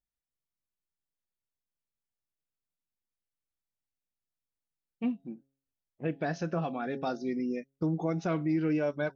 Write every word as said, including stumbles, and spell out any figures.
हम्म। भाई पैसे तो हमारे पास भी नहीं है, तुम कौन सा अमीर हो या मैं